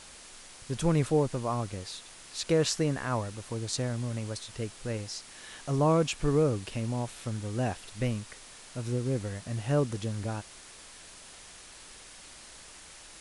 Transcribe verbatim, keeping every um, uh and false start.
The twenty-fourth of August, scarcely an hour before the ceremony was to take place, a large pirogue came off from the left bank of the river and hailed the Jangada.